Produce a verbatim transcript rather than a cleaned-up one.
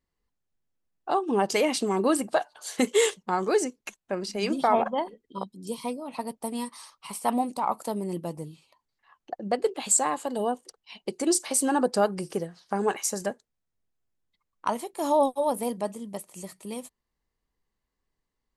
اه، ما هتلاقيه عشان مع جوزك بقى. مع جوزك فمش دي هينفع بقى. حاجة اه دي حاجة، والحاجة التانية حاساه ممتع أكتر من البدل. بدل بحسها، عارفه اللي هو التنس، بحس ان انا بتوجه كده، فاهمه الاحساس ده. على فكرة هو هو زي البدل، بس الاختلاف